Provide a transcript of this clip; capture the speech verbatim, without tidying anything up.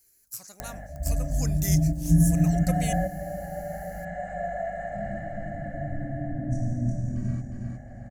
เขาทั้งล่ำเขาทั้งหุ่นดีคนละอกก็มี